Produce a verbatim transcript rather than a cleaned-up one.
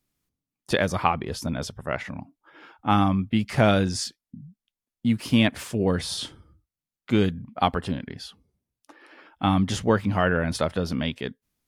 to as a hobbyist than as a professional, um, because you can't force good opportunities. Um, just working harder and stuff doesn't make it